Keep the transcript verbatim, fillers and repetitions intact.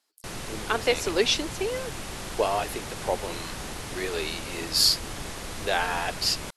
Aren't there solutions here? Well, I think the problem really is that